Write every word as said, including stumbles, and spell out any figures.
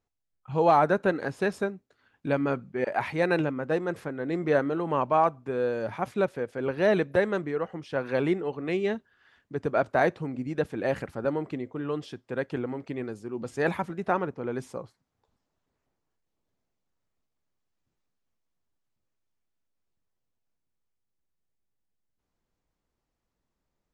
هو عادة أساسا لما ب... أحيانا لما دايما فنانين بيعملوا مع بعض آه، حفلة، في... في الغالب دايما بيروحوا مشغلين أغنية بتبقى بتاعتهم جديدة في الآخر، فده ممكن يكون لونش التراك اللي ممكن ينزلوه. بس هي الحفلة دي اتعملت ولا لسه أصلا؟